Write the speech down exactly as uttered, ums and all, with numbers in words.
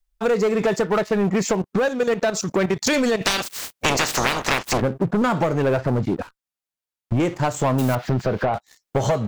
Average agriculture production increased from twelve million tons to twenty-three million tons in just one crop cycle. इतना बढ़ने लगा, समझिएगा। ये था स्वामीनाथन सर का बहुत